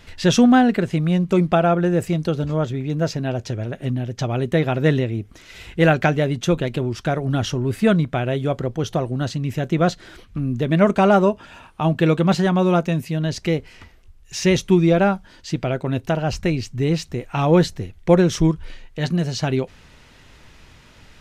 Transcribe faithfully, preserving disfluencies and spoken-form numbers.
Se suma el crecimiento imparable de cientos de nuevas viviendas en Aretxabaleta y Gardelegui. El alcalde ha dicho que hay que buscar una solución y para ello ha propuesto algunas iniciativas de menor calado, aunque lo que más ha llamado la atención es que se estudiará si para conectar Gasteiz de este a oeste por el sur es necesario